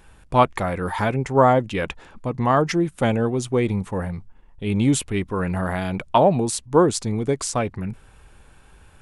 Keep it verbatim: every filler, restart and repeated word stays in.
Potgieter hadn't arrived yet, but Marjorie Fenner was waiting for him, a newspaper in her hand, almost bursting with excitement.